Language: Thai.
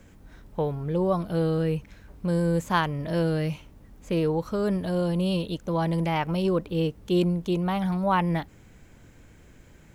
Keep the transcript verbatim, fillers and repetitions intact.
ผมร่วงเอ่ยมือสั่นเอ่ยสิวขึ้นเออนี่อีกตัวหนึ่งแดกไม่หยุดอีกกินกินแม่งทั้งวันน่ะ